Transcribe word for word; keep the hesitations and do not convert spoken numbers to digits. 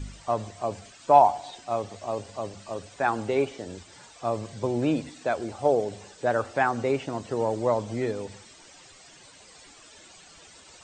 of, of thoughts, of, of, of, of foundations, of beliefs that we hold that are foundational to our worldview